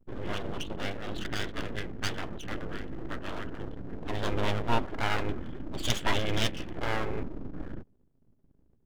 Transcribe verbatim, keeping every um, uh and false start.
Most of the way around, so guys, that happens right away. It was unbelievable. Um, it's just very unique. Um,